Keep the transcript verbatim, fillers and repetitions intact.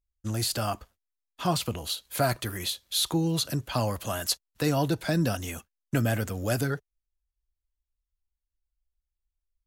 stop. Hospitals, factories, schools, and power plants, they all depend on you, no matter the weather